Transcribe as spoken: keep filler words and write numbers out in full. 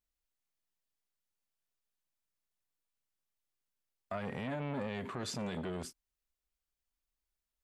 I am a person that goes